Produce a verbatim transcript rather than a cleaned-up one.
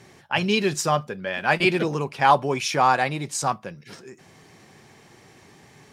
I needed something, man. I needed a little cowboy shot. I needed something.